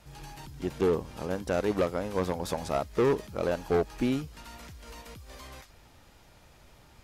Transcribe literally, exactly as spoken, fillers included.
gitu. Kalian cari belakangnya nol nol satu, kalian copy,